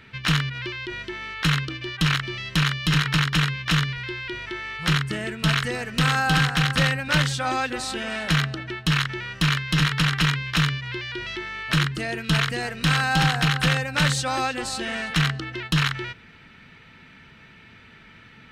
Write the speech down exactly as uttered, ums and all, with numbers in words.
درمه درمه درمه شالشه درمه درمه درمه شالشه